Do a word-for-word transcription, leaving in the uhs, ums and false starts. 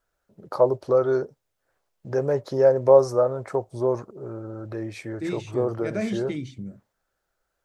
kalıpları demek ki yani bazılarının çok zor e, değişiyor, çok Değişiyor zor ya da hiç dönüşüyor. değişmiyor.